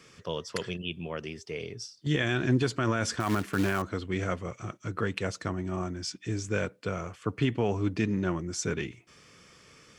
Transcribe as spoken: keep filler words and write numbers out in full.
It's what we need more these days. Yeah, and just my last comment for now, because we have a, a great guest coming on, is is that uh, for people who didn't know in the city,